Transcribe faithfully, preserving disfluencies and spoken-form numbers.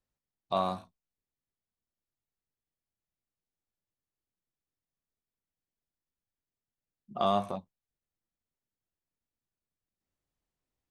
اه. اه. ف...